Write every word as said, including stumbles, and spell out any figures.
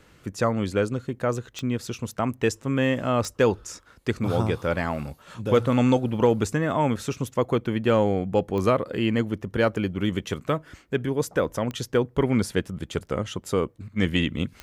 официално излезнаха и казаха, че ние всъщност там тестваме а, стелт технологията, а, реално. Да. Което е едно много добро обяснение. Ами всъщност това, което е видял Боб Лазар и неговите приятели дори вечерта, е било стелт. Само че стелт първо не светят вечерта, защото са невидими.